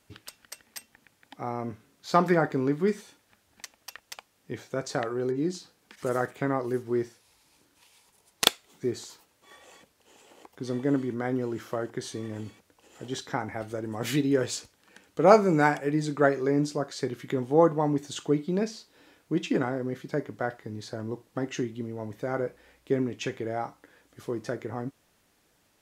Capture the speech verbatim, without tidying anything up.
Um, something I can live with, if that's how it really is, but I cannot live with this, because I'm going to be manually focusing and I just can't have that in my videos. But other than that, it is a great lens. Like I said, if you can avoid one with the squeakiness, which, you know, I mean, if you take it back and you say, look, make sure you give me one without it, get them to check it out before you take it home.